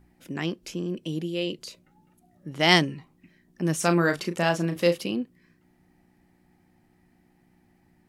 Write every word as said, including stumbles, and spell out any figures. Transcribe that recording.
nineteen eighty-eight. Then, in the summer of two thousand fifteen,